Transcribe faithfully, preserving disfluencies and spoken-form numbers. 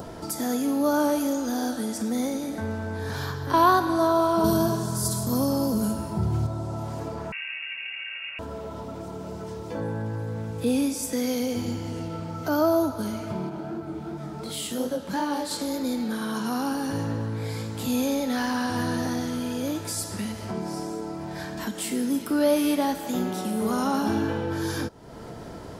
Tell you what your love is meant. I'm lost for words. Is there a way to show the passion in my heart? Can I express how truly great I think you are?